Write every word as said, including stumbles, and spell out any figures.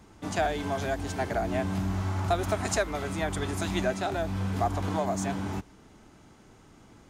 I może jakieś nagranie. Tam jest trochę ciemno, więc nie wiem, czy będzie coś widać, ale warto próbować, nie?